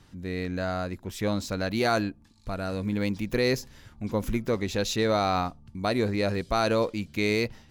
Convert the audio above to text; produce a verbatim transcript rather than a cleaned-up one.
de la discusión salarial para dos mil veintitrés, un conflicto que ya lleva varios días de paro y que